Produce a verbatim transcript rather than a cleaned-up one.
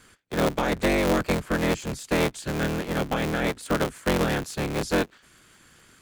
you know, by day working for nation states and then, you know, by night sort of freelancing? Is it,